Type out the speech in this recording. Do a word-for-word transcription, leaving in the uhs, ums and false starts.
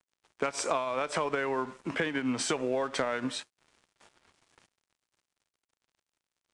That's uh, that's how they were painted in the Civil War times.